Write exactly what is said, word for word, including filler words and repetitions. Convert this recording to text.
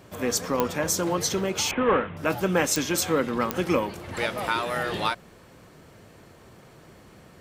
This protester wants to make sure that the message is heard around the globe. We have power. Why